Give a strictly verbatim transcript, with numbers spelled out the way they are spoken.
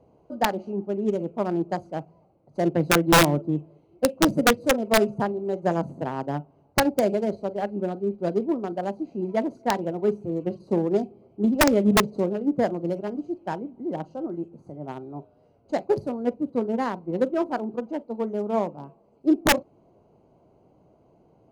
dare cinque lire che poi vanno in tasca sempre i soldi noti, e queste persone poi stanno in mezzo alla strada, tant'è che adesso arrivano addirittura dei pullman dalla Sicilia che scaricano queste persone, migliaia di persone all'interno delle grandi città, li, li lasciano lì e se ne vanno. Cioè questo non è più tollerabile, dobbiamo fare un progetto con l'Europa. Import-